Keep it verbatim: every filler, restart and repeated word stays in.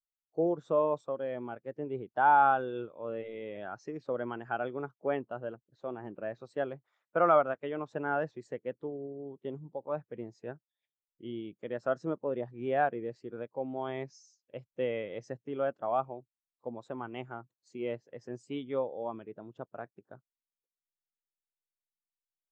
cursos sobre marketing digital o de así, sobre manejar algunas cuentas de las personas en redes sociales, pero la verdad que yo no sé nada de eso y sé que tú tienes un poco de experiencia y quería saber si me podrías guiar y decir de cómo es este, ese estilo de trabajo, cómo se maneja, si es, es sencillo o amerita mucha práctica.